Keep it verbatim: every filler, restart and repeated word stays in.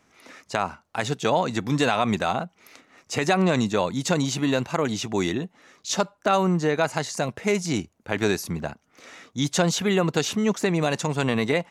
자, 아셨죠? 이제 문제 나갑니다. 재작년이죠. 이천이십일 년 팔월 이십오일 셧다운제가 사실상 폐지 발표됐습니다. 이천십일 년부터 십육 세 미만의 청소년에게